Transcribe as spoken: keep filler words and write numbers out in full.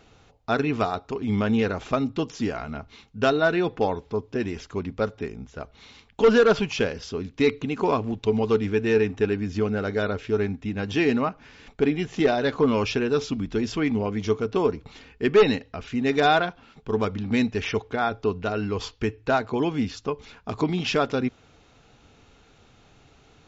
arrivato in maniera fantoziana dall'aeroporto tedesco di partenza. Cos'era successo? Il tecnico ha avuto modo di vedere in televisione la gara Fiorentina-Genoa per iniziare a conoscere da subito i suoi nuovi giocatori. Ebbene, a fine gara, probabilmente scioccato dallo spettacolo visto, ha cominciato a